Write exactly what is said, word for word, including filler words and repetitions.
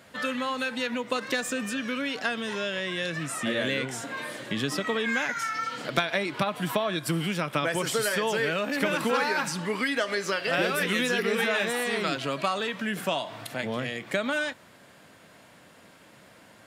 Tout le monde, bienvenue au podcast du bruit à mes oreilles. Ici hey, Alex. Allô. Et je suis accompagné de Max. Ben, hey, parle plus fort, il y a du bruit, j'entends ben, pas, je suis sourd. C'est comme quoi, il y a du bruit dans mes oreilles. Ah, il y a du bruit dans mes oreilles. Je vais parler plus fort. Fait que, ouais. euh, comment...